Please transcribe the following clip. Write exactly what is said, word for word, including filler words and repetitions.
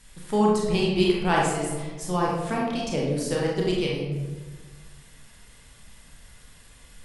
afford to pay big prices, so I frankly tell you so at the beginning.